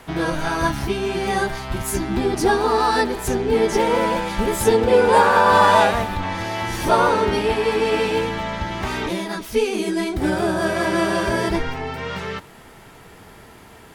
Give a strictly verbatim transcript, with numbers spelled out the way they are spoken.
Know how I feel. It's a new dawn, it's a new day, it's a new life for me, and I'm feeling good.